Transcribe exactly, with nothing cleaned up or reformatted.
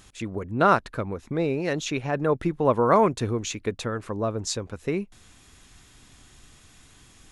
She would not come with me, and she had no people of her own to whom she could turn for love and sympathy.